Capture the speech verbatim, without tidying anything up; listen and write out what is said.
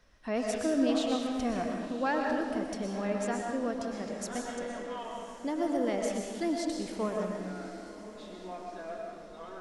Her exclamation of terror, her wild look at him were exactly what he had expected. Nevertheless, he flinched before them.